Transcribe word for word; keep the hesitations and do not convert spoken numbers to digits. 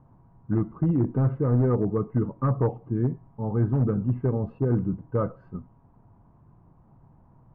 Le prix est inférieur aux voitures importées en raison d'un différentiel de taxes.